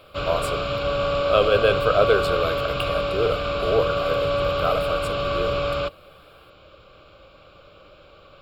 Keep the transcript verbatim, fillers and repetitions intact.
Awesome. Um, and then for others, they're like, I can't do it. I'm bored. I, I gotta find something to do.